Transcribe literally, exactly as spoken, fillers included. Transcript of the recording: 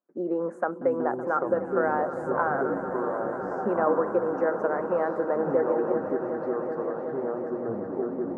eating something that's not good for us. Um, you know, we're getting germs on our hands, and then they're getting